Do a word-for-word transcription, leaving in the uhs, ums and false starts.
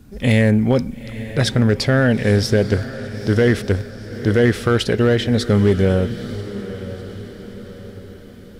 And what that's going to return is that the the very the, the very first iteration is going to be the